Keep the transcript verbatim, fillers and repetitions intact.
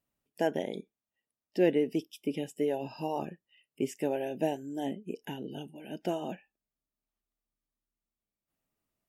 dig. Du är det viktigaste jag har. Vi ska vara vänner i alla våra dagar.